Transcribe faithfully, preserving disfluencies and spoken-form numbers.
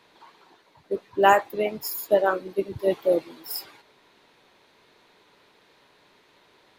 with black rings surrounding their turtles.